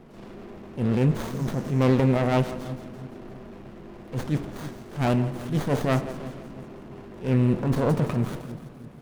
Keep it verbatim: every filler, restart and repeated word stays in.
in Linz uns hat die Meldung erreicht, es gibt kein Fließwasser in unserer Unterkunft.